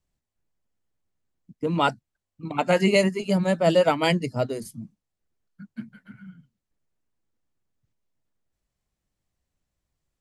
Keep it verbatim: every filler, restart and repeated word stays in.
कि मा, माता जी कह रही थी कि हमें पहले रामायण दिखा दो इसमें।